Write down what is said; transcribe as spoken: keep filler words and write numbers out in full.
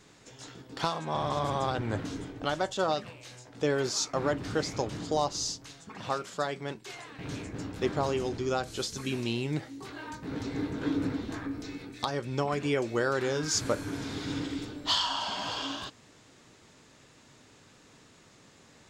Come on! And I betcha there's a red crystal plus a heart fragment. They probably will do that just to be mean. I have no idea where it is, but...